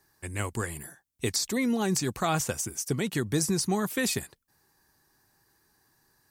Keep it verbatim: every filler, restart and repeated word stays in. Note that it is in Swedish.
A no-brainer. It streamlines your processes to make your business more efficient.